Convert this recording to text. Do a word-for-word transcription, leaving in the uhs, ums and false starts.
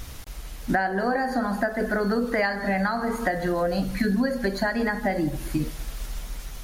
Da allora sono state prodotte altre nove stagioni più due speciali natalizi.